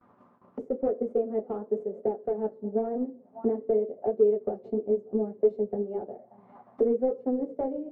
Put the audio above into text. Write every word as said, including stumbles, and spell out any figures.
support the same hypothesis that perhaps one method of data collection is more efficient than the other. The results from this study